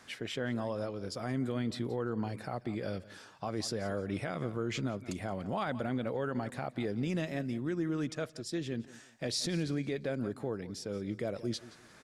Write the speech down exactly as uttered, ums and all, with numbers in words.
for sharing all of that with us. I am going to order my copy of, obviously I already have a version of the How and Why, but I'm going to order my copy of Nina and the Really, Really Tough Decision as soon as we get done recording. So you've got at least